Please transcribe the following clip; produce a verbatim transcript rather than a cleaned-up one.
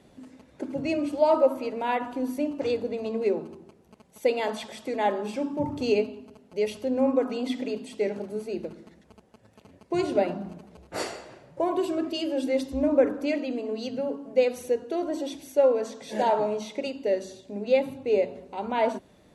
que podemos logo afirmar que o desemprego diminuiu, sem antes questionarmos o porquê deste número de inscritos ter reduzido. Pois bem, um dos motivos deste número ter diminuído deve-se a todas as pessoas que estavam inscritas no I F P há mais